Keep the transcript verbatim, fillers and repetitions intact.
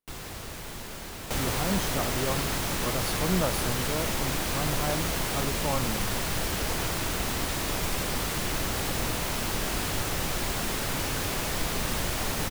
Ihr Heimstadion war das Honda Center in Anaheim, Kalifornien.